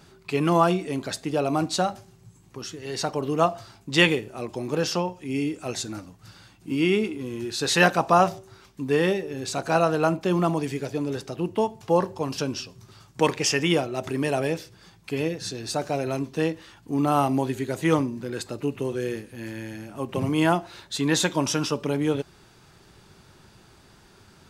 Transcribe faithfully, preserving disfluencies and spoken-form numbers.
que no hay en Castilla-La Mancha, pues esa cordura llegue al Congreso y al Senado y eh, se sea capaz de eh, sacar adelante una modificación del Estatuto por consenso, porque sería la primera vez que se saca adelante una modificación del Estatuto de eh, Autonomía sin ese consenso previo de